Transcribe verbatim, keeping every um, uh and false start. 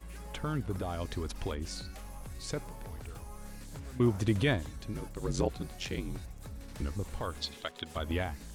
turned the dial to its place, set the pointer, and moved it again to note the resultant change of the parts affected by the act.